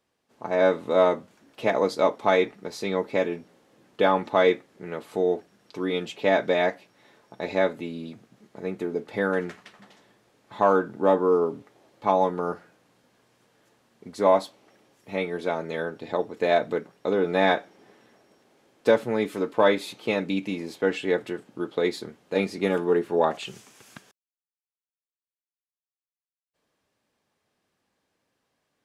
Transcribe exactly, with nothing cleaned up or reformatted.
I have a catless up pipe, a single catted down pipe, and a full three inch cat back. I have the, I think they're the Perrin hard rubber polymer exhaust hangers on there to help with that. But other than that, definitely for the price, you can't beat these, especially after replace them. Thanks again, everybody, for watching.